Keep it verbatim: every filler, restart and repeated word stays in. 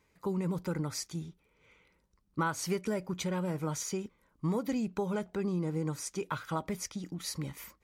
kou nemotorností. Má světlé kučeravé vlasy, modrý pohled plný nevinnosti a chlapecký úsměv.